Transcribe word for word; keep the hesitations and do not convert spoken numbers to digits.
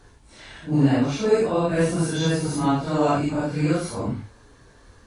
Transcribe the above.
U Nemačkoj ova pesma se često smatrala i patriotskom.